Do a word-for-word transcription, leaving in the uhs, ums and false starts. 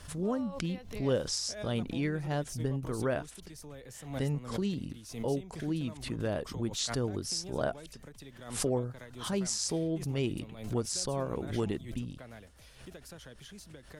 one deep bliss thine ear hath been bereft, then cleave, O cleave to that which still is left, for high-souled maid, what sorrow would it be?